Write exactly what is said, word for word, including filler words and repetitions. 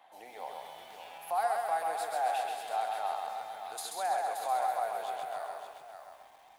New York. Firefighters Fashions dot com. The swag of firefighters apparel.